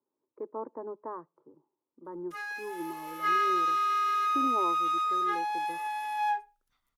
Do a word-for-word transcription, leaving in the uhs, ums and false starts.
che portano tacchi, bagnoschiuma o lamiere, più nuove di quelle che già